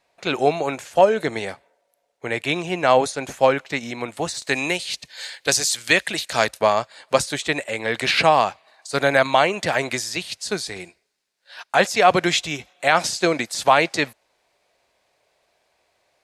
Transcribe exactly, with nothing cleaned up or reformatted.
um und folge mir. Und er ging hinaus und folgte ihm und wusste nicht, dass es Wirklichkeit war, was durch den Engel geschah, sondern er meinte, ein Gesicht zu sehen. Als sie aber durch die erste und die zweite